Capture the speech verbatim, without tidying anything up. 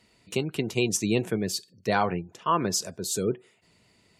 contains the infamous Doubting Thomas episode